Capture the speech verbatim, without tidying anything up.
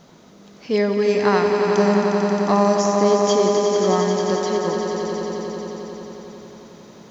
Here we are, then, all seated round the table.